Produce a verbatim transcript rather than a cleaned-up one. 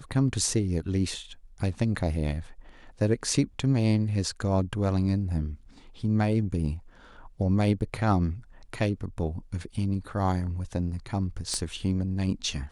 I've come to see, at least I think I have, that except a man has God dwelling in him, he may be, or may become, capable of any crime within the compass of human nature.